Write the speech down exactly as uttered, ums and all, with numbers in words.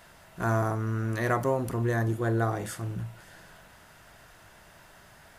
um, era proprio un problema di quell'iPhone.